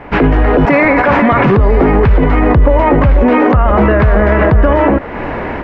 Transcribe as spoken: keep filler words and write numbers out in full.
Take off my clothes, oh bless me, Father. Don't